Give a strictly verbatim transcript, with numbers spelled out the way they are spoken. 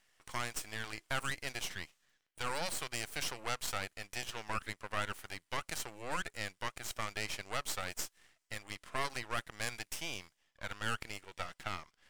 clients in nearly every industry. They're also the official website and digital marketing provider for the Buckus Award and Buckus Foundation websites, and we proudly recommend the team at American Eagle dot com.